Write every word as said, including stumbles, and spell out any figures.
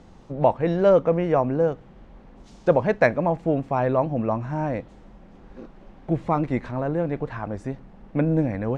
บอกให้เลิกก็ไม่ยอมเลิกจะบอกให้แต่งก็มาฟูมไฟร้องห่มร้องไห้กูฟังกี่ครั้งแล้วเรื่องนี้กูถามหน่อยสิมันเหนื่อยนะเว้ย